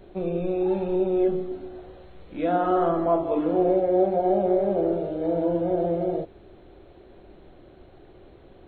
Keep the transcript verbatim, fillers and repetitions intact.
يا مظلوم